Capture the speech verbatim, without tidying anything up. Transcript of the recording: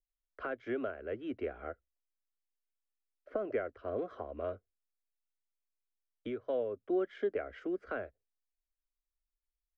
他只买了一点儿。放点糖好吗？以后多吃点蔬菜。